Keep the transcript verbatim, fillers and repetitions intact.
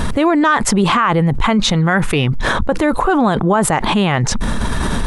They were not to be had in the pension Murphy, but their equivalent was at hand.